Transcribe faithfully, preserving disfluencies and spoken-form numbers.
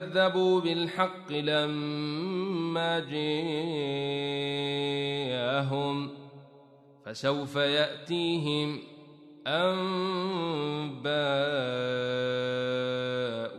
كذبوا بالحق لما جاءهم فسوف يأتيهم أنباء